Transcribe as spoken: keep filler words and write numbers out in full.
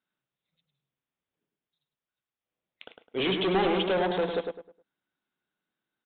Justement, juste avant que ça sorte.